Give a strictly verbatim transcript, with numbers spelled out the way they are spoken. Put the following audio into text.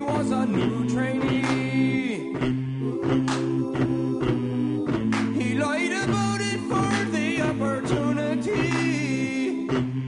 was a new trainee. He lied about it for the opportunity.